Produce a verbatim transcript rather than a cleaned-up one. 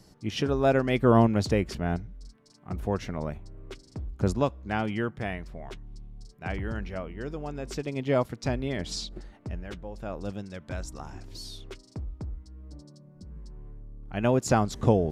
You should have let her make her own mistakes, man. Unfortunately. Because look, now you're paying for them. Now you're in jail. You're the one that's sitting in jail for ten years. And they're both out living their best lives. I know it sounds cold.